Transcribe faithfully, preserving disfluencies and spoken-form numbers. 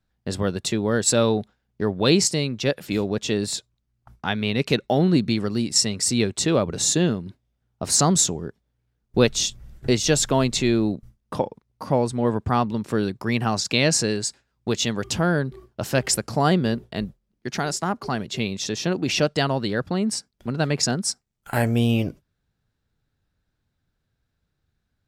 is where the two were. So you're wasting jet fuel, which is, I mean, it could only be releasing C O two, I would assume, of some sort, which is just going to ca- cause more of a problem for the greenhouse gases, which in return affects the climate, and you're trying to stop climate change. So shouldn't we shut down all the airplanes? Wouldn't that make sense? I mean,